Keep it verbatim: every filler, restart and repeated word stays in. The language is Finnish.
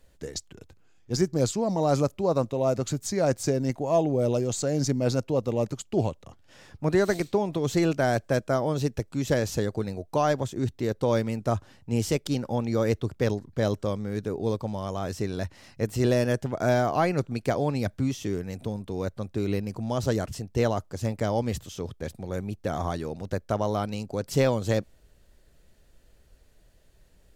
yhteistyötä. Ja sitten meidän suomalaisilla tuotantolaitokset sijaitsee niinku alueella, jossa ensimmäisenä tuotantolaitokset tuhotaan. Mutta jotenkin tuntuu siltä, että, että on sitten kyseessä joku niinku kaivosyhtiötoiminta, niin sekin on jo etupeltoon myyty ulkomaalaisille. Et silleen, että ainut mikä on ja pysyy, niin tuntuu, että on tyyliin niinku Masajartsin telakka, senkään omistussuhteesta mulla ei ole mitään hajua, mutta et tavallaan niinku, että se on se